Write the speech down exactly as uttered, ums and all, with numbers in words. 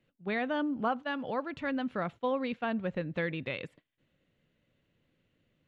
Wear them, love them, or return them for a full refund within thirty days.